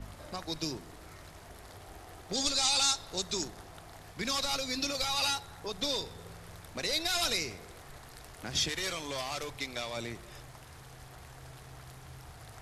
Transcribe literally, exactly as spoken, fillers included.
నాకు వద్దు. పువ్వులు కావాలా? వద్దు. వినోదాలు విందులు కావాలా? వద్దు. మరి ఏం కావాలి? నా శరీరంలో ఆరోగ్యం కావాలి,